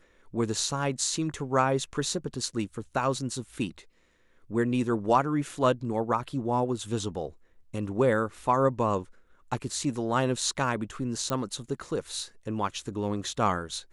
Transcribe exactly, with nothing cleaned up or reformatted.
where the sides seemed to rise precipitously for thousands of feet, where neither watery flood nor rocky wall was visible, and where, far above, I could see the line of sky between the summits of the cliffs and watch the glowing stars.